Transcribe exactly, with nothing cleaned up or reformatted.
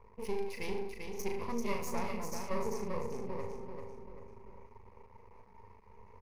effectuer ses premières expériences.